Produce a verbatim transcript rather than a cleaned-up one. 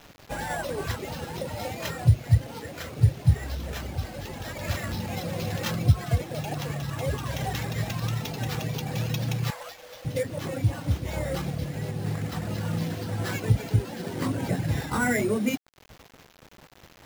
All right, we'll be